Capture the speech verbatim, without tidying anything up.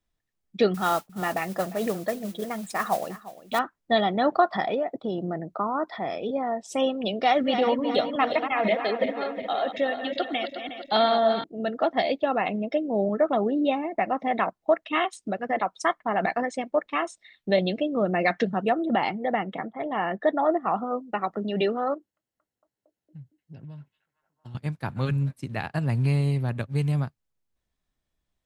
Trường hợp mà bạn cần phải dùng tới những kỹ năng xã hội. Đó, nên là nếu có thể á, thì mình có thể, a, xem những cái video hướng dẫn làm cách nào để tự tin hơn ở trên YouTube nè. Ờ, mình có thể cho bạn những cái nguồn rất là quý giá, bạn có thể đọc podcast, bạn có thể đọc sách hoặc là bạn có thể xem podcast về những cái người mà gặp trường hợp giống như bạn để bạn cảm thấy là kết nối với họ hơn và học được nhiều điều hơn. Ừm, dạ vâng. Ờ, em cảm ơn chị đã lắng nghe và động viên em ạ.